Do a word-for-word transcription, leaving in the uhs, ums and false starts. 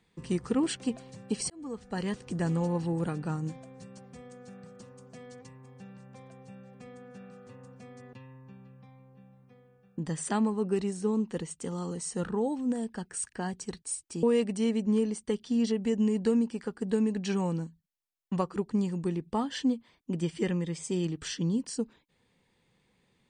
и кружки, и все было в порядке до нового урагана. До самого горизонта расстилалась ровная, как скатерть, степь. Кое-где виднелись такие же бедные домики, как и домик Джона. Вокруг них были пашни, где фермеры сеяли пшеницу,